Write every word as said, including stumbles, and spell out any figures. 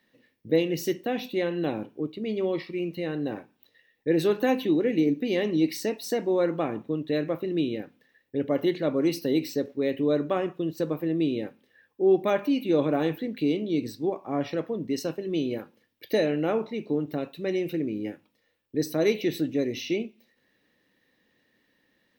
bejn is-sittax ta' Jannar u tminja u għoxrin ta' Jannar. Ir-riżultat juri li l-P N jikseb seba' u erbgħin punt erba' fil-mija, il-Partit Laburista jikseb wieħed u erbgħin punt seba' fil-mija u partiti oħrajn flimkien jiksbu għaxra punt disa' fil-mija b'turnout li jkun ta' tmenin fil-mija. L-istħarriġ jissuġġerixxi